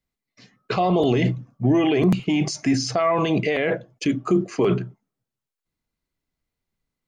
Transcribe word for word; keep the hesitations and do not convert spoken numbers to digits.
Commonly, grilling heats the surrounding air to cook food.